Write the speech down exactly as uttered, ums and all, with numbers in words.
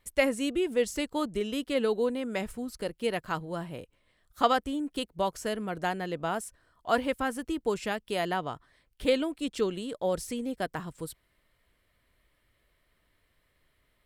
اس تہذیبی ورثے کو دلی کے لوگوں نے محفوظ کر کے رکھا ہوا ہے۔ خواتین کک باکسر مردانہ لباس اور حفاظتی پوشاک کے علاوہ کھیلوں کی چولی اور سینے کا تحفظ